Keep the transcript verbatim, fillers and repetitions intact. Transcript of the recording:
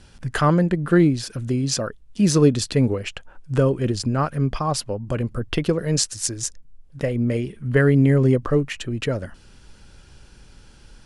The common degrees of these are easily distinguished, though it is not impossible, but in particular instances they may very nearly approach to each other.